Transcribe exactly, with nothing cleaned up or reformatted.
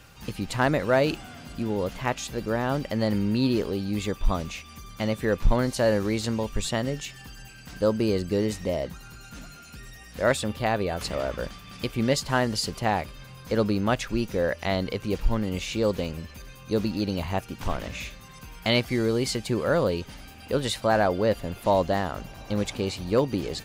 If you time it right, you will attach to the ground and then immediately use your punch. And if your opponent's at a reasonable percentage, they'll be as good as dead. There are some caveats, however. If you mistime this attack, it'll be much weaker, and if the opponent is shielding, you'll be eating a hefty punish. And if you release it too early, you'll just flat out whiff and fall down, in which case you'll be as